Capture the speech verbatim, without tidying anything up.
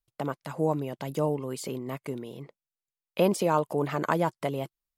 kiinnittämättä huomiota jouluisiin näkymiin. Ensi alkuun hän ajatteli,